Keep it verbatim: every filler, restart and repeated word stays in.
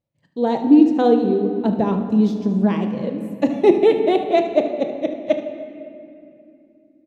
Let me tell you about these dragons.